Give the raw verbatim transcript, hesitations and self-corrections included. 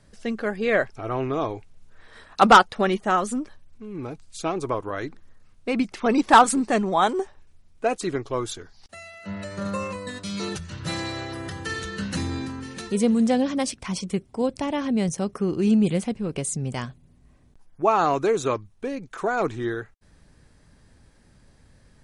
Think or hear? I don't know. About twenty thousand? Hmm, that sounds about right. Maybe twenty thousand and one? That's even closer. 이제 문장을 하나씩 다시 듣고 따라하면서 그 의미를 살펴보겠습니다. Wow, there's a big crowd here.